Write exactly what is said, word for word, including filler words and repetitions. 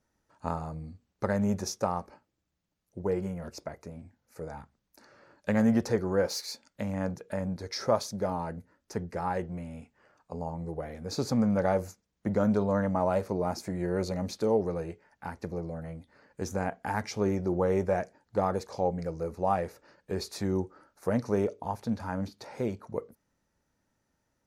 Um, but I need to stop waiting or expecting for that. And I need to take risks and, and to trust God to guide me along the way. And this is something that I've begun to learn in my life over the last few years, and I'm still really actively learning, is that actually the way that God has called me to live life is to, frankly, oftentimes take what